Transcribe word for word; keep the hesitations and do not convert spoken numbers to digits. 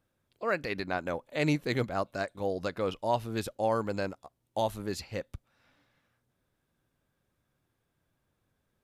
Llorente did not know anything about that goal that goes off of his arm and then off of his hip.